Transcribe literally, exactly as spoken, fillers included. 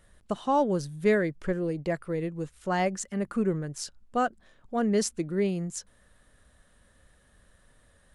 The hall was very prettily decorated with flags and accoutrements, but one missed the greens.